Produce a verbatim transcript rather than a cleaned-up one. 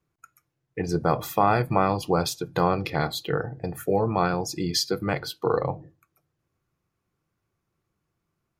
It is about five miles west of Doncaster and four miles east of Mexborough.